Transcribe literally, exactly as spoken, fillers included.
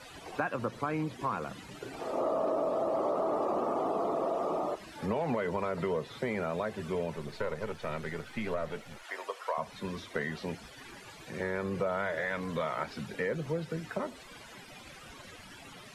that of the plane's pilot. Normally, when I do a scene, I like to go onto the set ahead of time to get a feel of it, and feel the props and the space, and and uh, and uh, I said, Ed, where's the cut?